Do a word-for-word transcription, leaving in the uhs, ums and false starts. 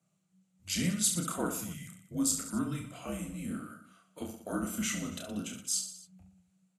James McCarthy was an early pioneer of artificial intelligence.